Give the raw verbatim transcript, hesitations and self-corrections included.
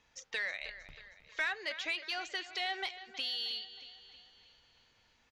through it. From the tracheal system, the